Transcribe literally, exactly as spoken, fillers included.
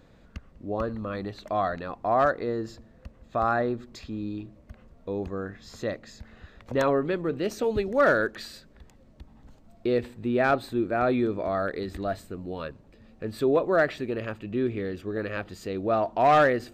one minus r. Now r is five t over six. Now remember, this only works if the absolute value of r is less than one. And so what we're actually going to have to do here is we're going to have to say, well, r is